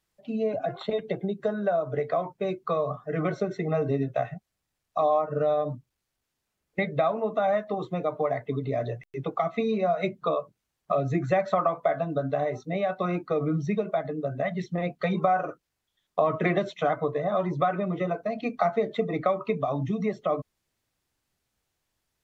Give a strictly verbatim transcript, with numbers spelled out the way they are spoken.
कि ये अच्छे टेक्निकल ब्रेकआउट पे एक रिवर्सल सिग्नल दे देता है और एक डाउन होता है तो उसमें अपवर्ड एक्टिविटी आ जाती है। तो काफी एक जिगजैग सॉर्ट ऑफ पैटर्न बनता है इसमें, या तो एक विम्सिकल पैटर्न बनता है जिसमें कई बार ट्रेडर्स ट्रैप होते हैं। और इस बार में मुझे लगता है कि काफी अच्छे ब्रेकआउट के बावजूद ये स्टॉक